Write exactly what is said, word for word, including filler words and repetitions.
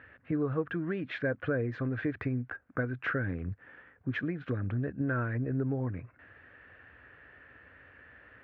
He will hope to reach that place on the fifteenth by the train, which leaves London at nine in the morning.